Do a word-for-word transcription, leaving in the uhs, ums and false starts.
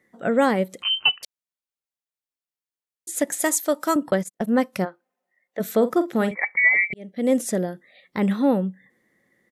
arrived. Successful conquest of Mecca, the focal point of the Arabian Peninsula and home